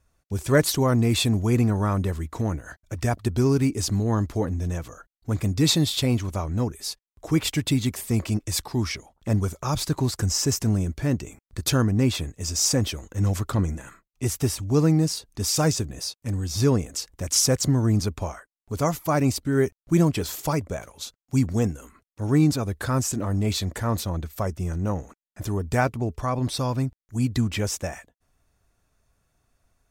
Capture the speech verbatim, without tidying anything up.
With threats to our nation waiting around every corner, adaptability is more important than ever. When conditions change without notice, quick strategic thinking is crucial. And with obstacles consistently impending, determination is essential in overcoming them. It's this willingness, decisiveness, and resilience that sets Marines apart. With our fighting spirit, we don't just fight battles, we win them. Marines are the constant our nation counts on to fight the unknown. And through adaptable problem solving, we do just that.